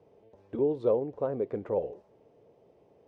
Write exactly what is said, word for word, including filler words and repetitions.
Dual zone climate control.